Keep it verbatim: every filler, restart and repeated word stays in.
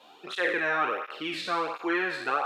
Check it out at keystone quiz dot